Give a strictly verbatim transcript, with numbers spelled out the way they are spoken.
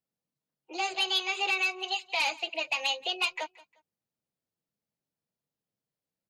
Los venenos eran administrados secretamente en la comunidad.